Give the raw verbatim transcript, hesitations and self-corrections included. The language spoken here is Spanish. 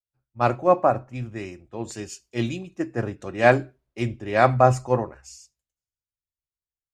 marcó a partir de entonces el límite territorial entre ambas coronas.